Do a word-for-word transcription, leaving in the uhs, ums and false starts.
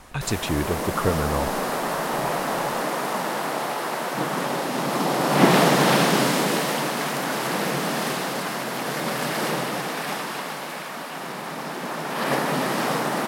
Attitude of the criminal.